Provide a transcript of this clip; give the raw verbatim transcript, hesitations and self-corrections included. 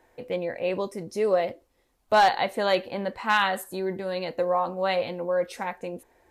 then you're able to do it. But I feel like in the past you were doing it the wrong way and we're attracting